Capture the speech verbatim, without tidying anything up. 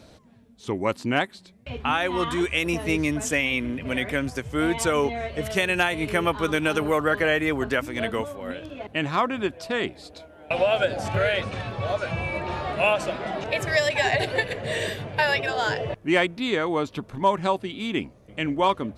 So what's next? I will do anything insane when it comes to food, so if Ken and I can come up with another world record idea, we're definitely going to go for it. And how did it taste? I love it. It's great. Love it. Awesome. It's really good. I like it a lot. The idea was to promote healthy eating and welcome